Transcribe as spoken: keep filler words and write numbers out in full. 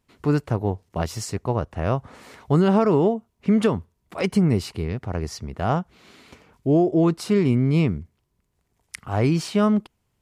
뿌듯하고 맛있을 것 같아요. 오늘 하루 힘 좀 파이팅 내시길 바라겠습니다. 오오칠이 님, 아이 시험